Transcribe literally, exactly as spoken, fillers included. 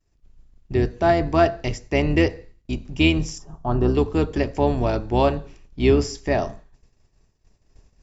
the Thai Baht extended its gains on the local platform while Bond yields fell